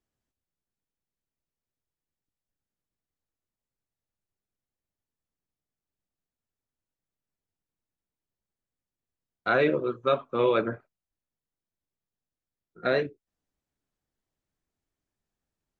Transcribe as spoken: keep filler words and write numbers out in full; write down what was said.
ايوه بالظبط هو ده. ايوه